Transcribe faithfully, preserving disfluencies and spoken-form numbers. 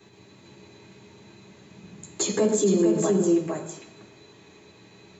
Чикатило, ебать.